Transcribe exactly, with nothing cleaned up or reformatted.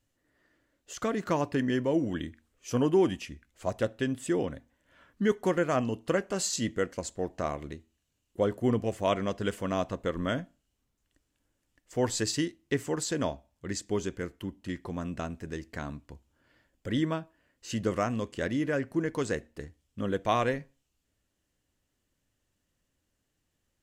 Scaricate i miei bauli, sono dodici, fate attenzione. Mi occorreranno tre tassì per trasportarli. Qualcuno può fare una telefonata per me? Forse sì e forse no, rispose per tutti il comandante del campo. Prima si dovranno chiarire alcune cosette, non le pare?